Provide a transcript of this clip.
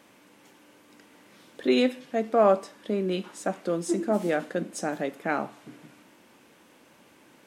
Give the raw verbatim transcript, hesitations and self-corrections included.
Prif rhaid bod rheini Sadwrn sy'n cofio cynta rhaid cael.